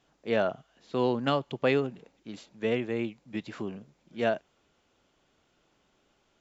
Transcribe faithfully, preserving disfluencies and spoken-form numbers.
ya. So now Toa-Payoh is very very beautiful. Ya,